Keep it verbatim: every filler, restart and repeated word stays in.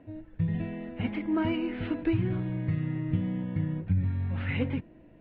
Het ek my verbeel of het ek